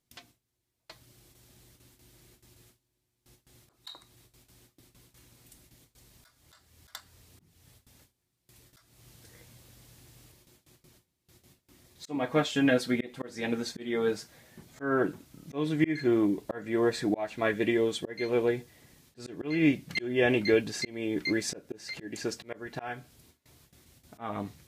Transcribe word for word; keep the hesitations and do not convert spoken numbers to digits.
So my question as we get towards the end of this video is, for those of you who are viewers who watch my videos regularly, does it really do you any good to see me reset the security system every time? Um,